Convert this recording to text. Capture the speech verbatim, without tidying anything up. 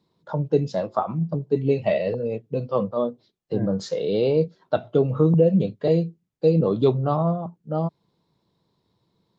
thông tin sản phẩm, thông tin liên hệ đơn thuần thôi, thì Ừm. mình sẽ tập trung hướng đến những cái cái nội dung nó nó